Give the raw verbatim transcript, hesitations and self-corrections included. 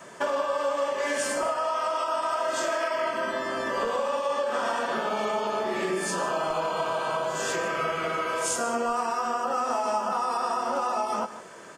Salam.